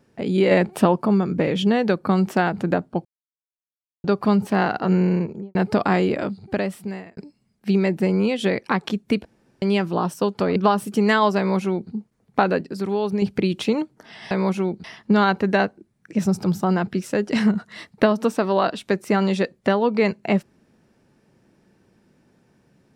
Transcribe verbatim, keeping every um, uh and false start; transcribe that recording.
je celkom bežné, dokonca teda po, dokonca je na to aj presné vymedzenie, že aký typ vlasov to je. Vlasy ti naozaj môžu padať z rôznych príčin. Môžu, no a teda, ja som si to musela napísať, toto sa volá špeciálne, že telogén F.